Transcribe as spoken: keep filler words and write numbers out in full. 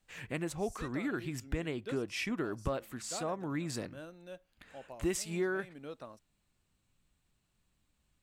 And his whole career, he's been a good shooter, but for some reason, this year,